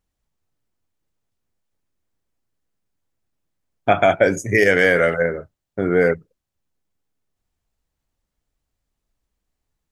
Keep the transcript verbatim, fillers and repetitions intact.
Sì, è vero, è vero, è vero.